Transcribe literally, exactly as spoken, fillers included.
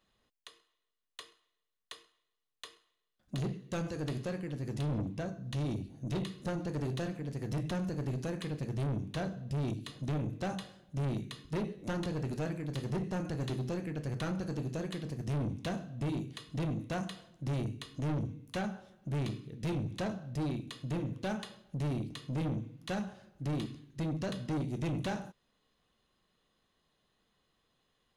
धित्तांतक दिक्तारकिटतक धिम तद्धि धित्तांतक दिक्तारकिटतक धित्तांतक दिक्तारकिटतक धिम तद्धि धिम तद्धि धित्तांतक दिक्तारकिटतक धित्तांतक दिक्तारकिटतक तांतक दिक्तारकिटतक धिम तद्धि धिम तद्धि धिम तद्धि धिम तद्धि धिम तद्धि धिम तद्धि धिम तद्धि धिम त